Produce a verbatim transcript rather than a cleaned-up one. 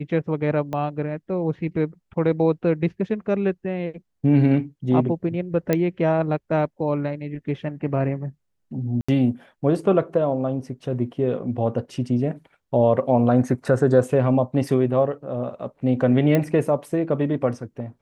Teachers वगैरह मांग रहे हैं, तो उसी पे थोड़े बहुत डिस्कशन कर लेते हैं। हम्म हम्म, जी आप बिल्कुल। ओपिनियन बताइए, क्या लगता है आपको ऑनलाइन एजुकेशन के बारे में? जी, मुझे तो लगता है ऑनलाइन शिक्षा देखिए बहुत अच्छी चीज़ है। और ऑनलाइन शिक्षा से जैसे हम अपनी सुविधा और अ, अपनी कन्वीनियंस के हिसाब से कभी भी पढ़ सकते हैं।